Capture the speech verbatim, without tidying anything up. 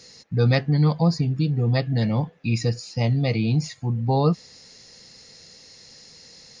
Domagnano, or simply Domagnano, is a San Marinese football